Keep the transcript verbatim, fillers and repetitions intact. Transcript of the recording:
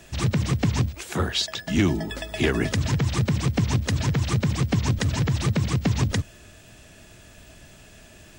First, you hear it.